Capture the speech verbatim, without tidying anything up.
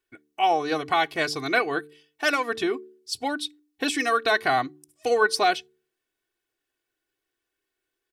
all the other podcasts on the network, head over to sportshistorynetwork.com forward slash